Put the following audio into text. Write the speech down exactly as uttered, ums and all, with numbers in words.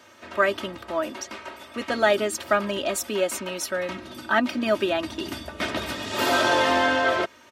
Breaking Point. With the latest from the S B S Newsroom, I'm Camille Bianchi.